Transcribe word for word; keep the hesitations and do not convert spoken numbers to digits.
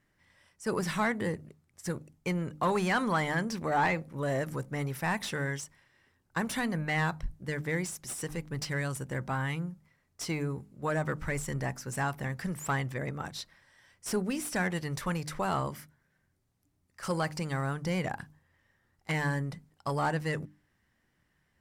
So it was hard to, so in O E M land where I live with manufacturers, I'm trying to map their very specific materials that they're buying to whatever price index was out there and couldn't find very much. So we started in twenty twelve collecting our own data. And a lot of it